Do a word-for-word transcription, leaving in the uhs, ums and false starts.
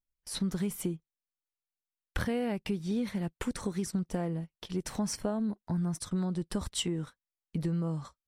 sont dressés, prêts à accueillir la poutre horizontale qui les transforme en instruments de torture et de mort.